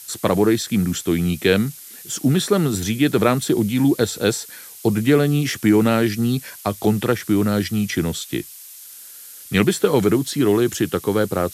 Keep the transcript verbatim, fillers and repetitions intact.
zpravodajským důstojníkem, s úmyslem zřídit v rámci oddílu S S oddělení špionážní a kontrašpionážní činnosti. Měl byste o vedoucí roli při takové práci